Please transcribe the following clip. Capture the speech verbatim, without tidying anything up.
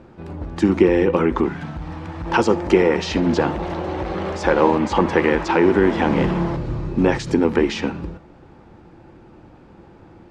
두 개의 얼굴, 다섯 개의 심장. 새로운 선택의 자유를 향해 Next Innovation.